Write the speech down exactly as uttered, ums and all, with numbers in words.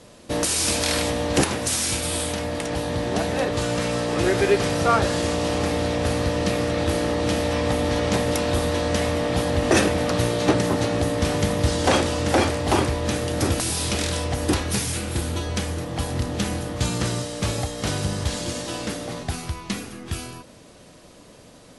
That's it. Unlimited science.